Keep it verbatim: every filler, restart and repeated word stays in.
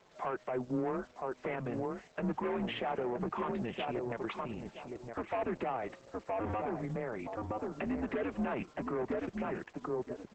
part by war, part famine, and the growing shadow of a continent she had never seen. Her father died. Her father remarried. And in the dead of night, the girl disappeared.